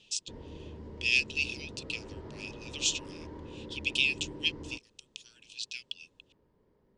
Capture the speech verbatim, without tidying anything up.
Badly held together by a leather strap, he began to rip the upper part of his doublet.